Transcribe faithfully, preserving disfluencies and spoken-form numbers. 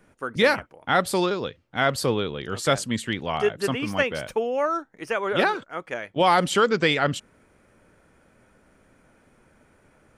for example. Yeah, absolutely. Absolutely. Or okay. Sesame Street Live, did, did something these like things that. tour? Is that what? Yeah. Okay. Well, I'm sure that they, I'm